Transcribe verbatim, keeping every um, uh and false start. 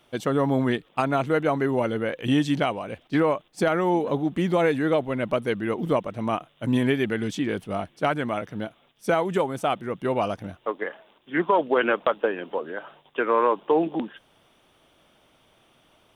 ချောချောမုံမေအာဏာလွှဲပြောင်းပေးဖို့ကလည်းပဲအရေးကြီးလာပါတယ်ဒီတော့ဆရာတို့အခုပြီးသွားတဲ့ရွေးကောက်ပွဲနဲ့ပတ်သက်ပြီးတော့ဥစွာပထမအမြင်လေးတွေပဲလို့ရှိတယ်ဆိုတာကြားကြပါတယ်ခင်ဗျဆရာဦးကျော်ဝင်းစပြီးတော့ပြောပါလားခင်ဗျဟုတ်ကဲ့ရွေးကောက်ပွဲနဲ့ပတ်သက်ရင်ပေါ့ဗျာကျွန်တော်တို့သုံးခု